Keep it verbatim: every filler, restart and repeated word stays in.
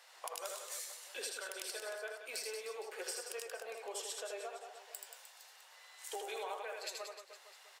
अगर इस कंडीशन में अगर इस एरिया को फिर से ब्रेक करने की कोशिश करेगा तो भी वहां पे एडजस्टमेंट